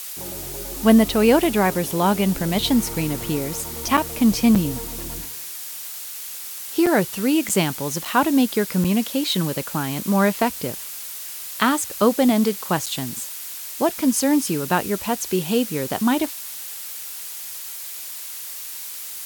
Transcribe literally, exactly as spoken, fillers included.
When the Toyota driver's login permission screen appears, tap Continue. Here are three examples of how to make your communication with a client more effective. Ask open-ended questions. What concerns you about your pet's behavior that might affect